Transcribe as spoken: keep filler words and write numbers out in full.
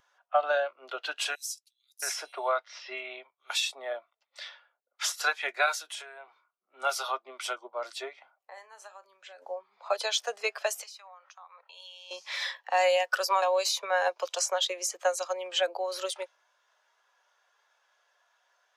ale dotyczy sytuacji właśnie w strefie Gazy, czy na zachodnim brzegu bardziej? Na zachodnim brzegu, chociaż te dwie kwestie się łączą i jak rozmawiałyśmy podczas naszej wizyty na zachodnim brzegu z ludźmi,